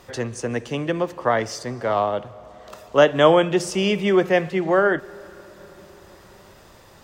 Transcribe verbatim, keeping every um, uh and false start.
in the kingdom of Christ and God. Let no one deceive you with empty words.